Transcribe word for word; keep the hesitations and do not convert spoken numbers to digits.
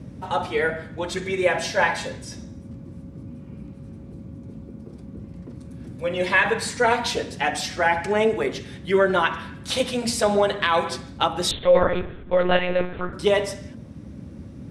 up here, which would be the abstractions. When you have abstractions, abstract language, you are not kicking someone out of the story or letting them forget